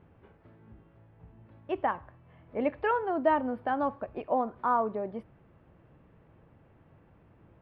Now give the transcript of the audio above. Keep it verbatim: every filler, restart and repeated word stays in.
Итак, электронная ударная установка Ion Audio